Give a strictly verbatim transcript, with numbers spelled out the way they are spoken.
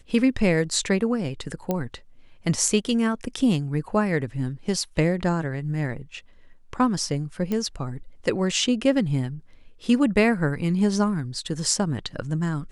he repaired straightway to the court, and seeking out the king required of him his fair daughter in marriage, promising for his part that were she given him, he would bear her in his arms to the summit of the mount.